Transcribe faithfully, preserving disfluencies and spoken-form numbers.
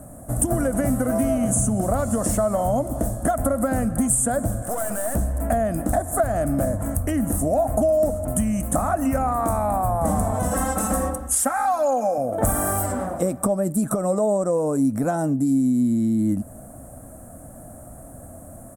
Tous les vendredis sur Radio Shalom quatre-vingt-dix-sept point net N F M, il fuoco d'Italia. Ciao! E come dicono loro i grandi